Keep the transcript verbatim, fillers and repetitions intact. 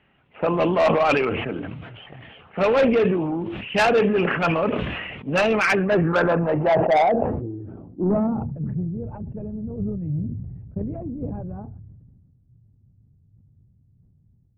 صلى الله عليه وسلم، فوجدوا شارب للخمر نايم على المزبلة النجاسات والخنزير أكل من أذنه، فلأجل هذا